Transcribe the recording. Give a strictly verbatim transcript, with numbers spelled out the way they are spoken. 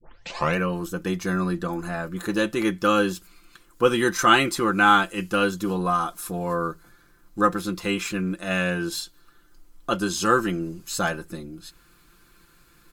titles that they generally don't have, because I think it does, whether you're trying to or not, it does do a lot for representation as a deserving side of things.